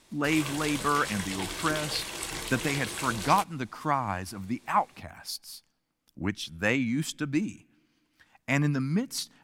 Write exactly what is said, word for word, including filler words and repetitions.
slave labor and the oppressed, that they had forgotten the cries of the outcasts, which they used to be. And in the midst